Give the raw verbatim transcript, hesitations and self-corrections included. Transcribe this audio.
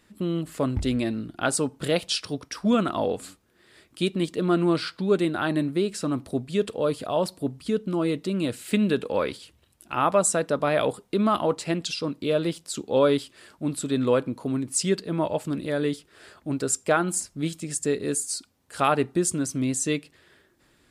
von Dingen, also brecht Strukturen auf. Geht nicht immer nur stur den einen Weg, sondern probiert euch aus, probiert neue Dinge, findet euch. Aber seid dabei auch immer authentisch und ehrlich zu euch und zu den Leuten. Kommuniziert immer offen und ehrlich. Und das ganz Wichtigste ist, gerade businessmäßig,